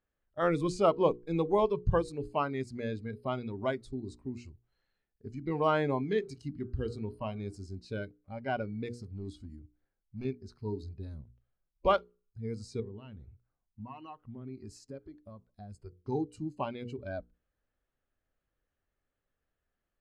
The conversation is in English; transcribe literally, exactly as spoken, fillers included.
Ernest, what's up? Look, in the world of personal finance management, finding the right tool is crucial. If you've been relying on Mint to keep your personal finances in check, I got a mix of news for you. Mint is closing down. But here's a silver lining. Monarch Money is stepping up as the go-to financial app